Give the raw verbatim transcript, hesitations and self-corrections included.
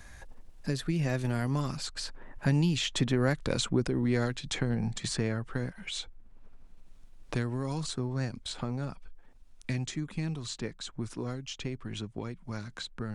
as we have in our mosques a niche to direct us whither we are to turn to say our prayers. There were also lamps hung up, and two candlesticks with large tapers of white wax burned.